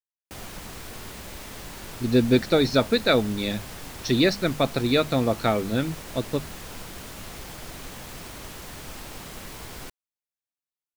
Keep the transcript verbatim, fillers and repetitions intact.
Gdyby ktoś zapytał mnie, czy jestem patriotą lokalnym, odpo